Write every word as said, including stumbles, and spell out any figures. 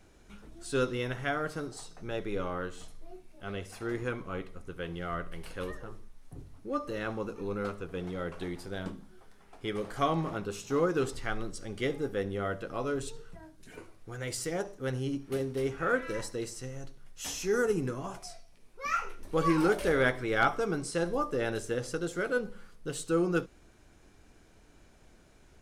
So that the inheritance may be ours. And they threw him out of the vineyard and killed him. What then will the owner of the vineyard do to them? He will come and destroy those tenants and give the vineyard to others. When they said, when he, when they heard this, they said, surely not. But he looked directly at them and said, what then is this that is written? The stone that